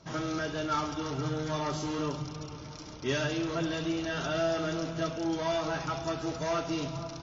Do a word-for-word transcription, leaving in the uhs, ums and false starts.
محمدا عبده ورسوله. يا أيها الذين آمنوا اتقوا الله حق تقاته